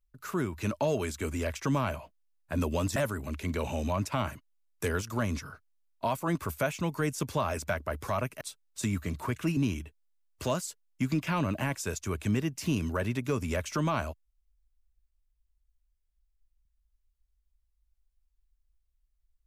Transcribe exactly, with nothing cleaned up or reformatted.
Crew can always go the extra mile, and the ones everyone can go home on time. There's Grainger, offering professional-grade supplies backed by product experts so you can quickly need. Plus, you can count on access to a committed team ready to go the extra mile.